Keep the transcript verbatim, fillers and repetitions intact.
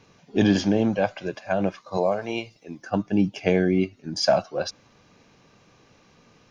It is named after the town of Killarney in Company Kerry in south west.